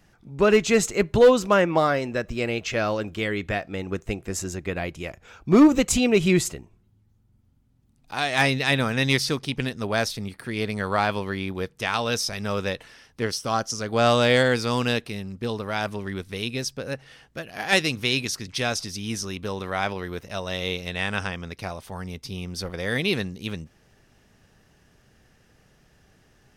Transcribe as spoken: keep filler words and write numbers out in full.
But it just, it blows my mind that the N H L and Gary Bettman would think this is a good idea. Move the team to Houston. I, I, I know, and then you're still keeping it in the West, and you're creating a rivalry with Dallas. I know that there's thoughts, it's like, well, Arizona can build a rivalry with Vegas, but but I think Vegas could just as easily build a rivalry with L A and Anaheim and the California teams over there, and even even